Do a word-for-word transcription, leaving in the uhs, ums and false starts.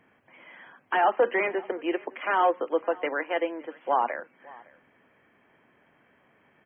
I also dreamed of some beautiful cows that looked like they were heading to slaughter.